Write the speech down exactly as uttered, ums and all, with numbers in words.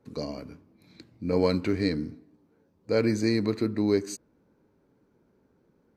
God. Now unto him that is able to do exceedingly